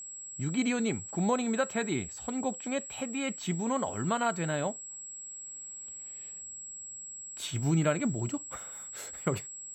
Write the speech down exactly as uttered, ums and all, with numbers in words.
육일이오 님, 굿모닝입니다, 테디. 선곡 중에 테디의 지분은 얼마나 되나요? 지분이라는 게 뭐죠? 여기